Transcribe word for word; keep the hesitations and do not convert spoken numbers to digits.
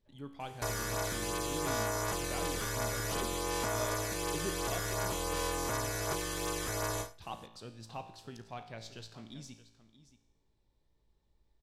Your podcast is really valuable. Is it tough? Topics? Are these topics for your podcast just come easy?